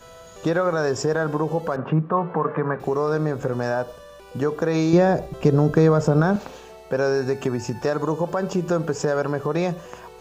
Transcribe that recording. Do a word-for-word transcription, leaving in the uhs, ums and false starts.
Quiero agradecer al brujo Panchito porque me curó de mi enfermedad. Yo creía que nunca iba a sanar, pero desde que visité al brujo Panchito empecé a ver mejoría.